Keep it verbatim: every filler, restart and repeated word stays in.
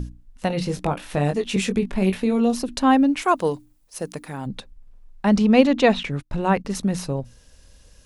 "Then it is but fair that you should be paid for your loss of time and trouble," said the Count, and he made a gesture of polite dismissal.